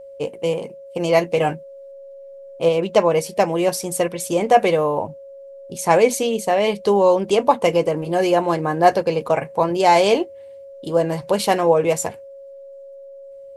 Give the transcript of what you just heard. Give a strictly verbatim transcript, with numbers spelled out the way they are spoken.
del general Perón. Eh, Evita, pobrecita, murió sin ser presidenta, pero Isabel sí, Isabel estuvo un tiempo hasta que terminó, digamos, el mandato que le correspondía a él, y bueno, después ya no volvió a ser.